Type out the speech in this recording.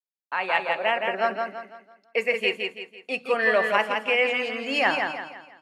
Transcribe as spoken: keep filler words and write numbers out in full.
Ay, a cobrar, perdón. Es decir, y con lo fácil que es hoy en día